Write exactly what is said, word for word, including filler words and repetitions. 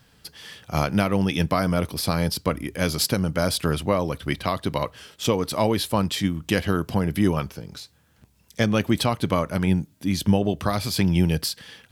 Uh, not only in biomedical science, but as a STEM ambassador as well, like we talked about. So it's always fun to get her point of view on things. And like we talked about, I mean, these mobile processing units,